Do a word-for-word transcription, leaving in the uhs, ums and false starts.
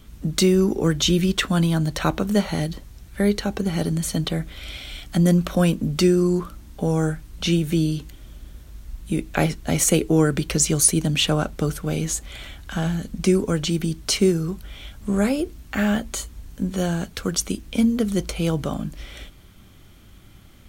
dew or G V twenty on the top of the head, very top of the head in the center, and then point dew or G V. You, I, I say or because you'll see them show up both ways. Uh, dew or G V two right at the towards the end of the tailbone.